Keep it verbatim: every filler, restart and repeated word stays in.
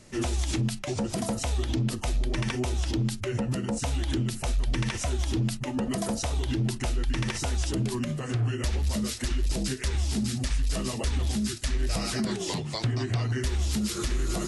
Déjeme decirle que le falta mucho sexo. No me han cansado ni porque le digo sexo. Señorita esperaba para que le toque eso. Mi música la baila porque tiene aderezo. Tiene aderezo.